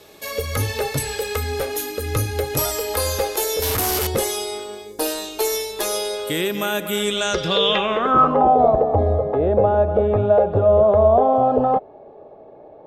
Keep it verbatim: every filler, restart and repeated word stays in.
কে মাগিলা ধন কে মাগিলা জন